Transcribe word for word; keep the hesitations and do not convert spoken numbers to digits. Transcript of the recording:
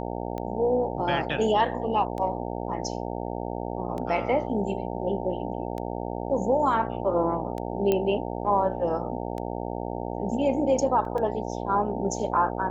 वो बेटर। तैयार खुला पाव, हाँ जी, बेटर हाँ हिंदी में बोल बोलेंगे। तो वो आप अ, ले लें और धीरे धीरे जब आपको लगे कि हाँ मुझे आ,